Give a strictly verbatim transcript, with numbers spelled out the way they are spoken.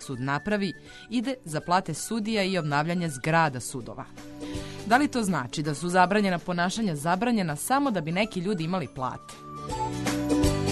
sud napravi, ide za plate sudija i obnavljanje zgrada sudova. Da li to znači da su zabranjena ponašanja zabranjena samo da bi neki ljudi imali plate?